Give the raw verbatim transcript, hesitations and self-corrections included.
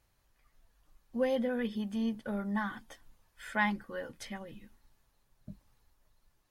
Whether he did or not, Frank will tell you.